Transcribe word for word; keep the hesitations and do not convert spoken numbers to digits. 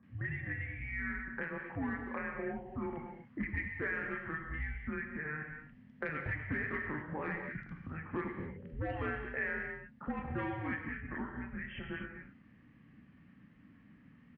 many, many years, and of course I'm also a big fan of her music and, and a big fan of her wife. She's an incredible woman, and Club Nova is an organization that is